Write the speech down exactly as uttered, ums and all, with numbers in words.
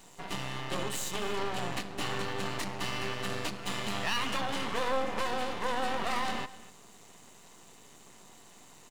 go slow. And don't roll, roll, roll on.